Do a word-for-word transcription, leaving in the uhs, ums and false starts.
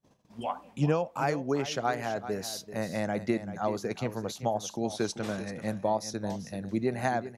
You know, I wish I had this, and, and I didn't. I was. I came from a small school system in, in Boston, and, and we didn't have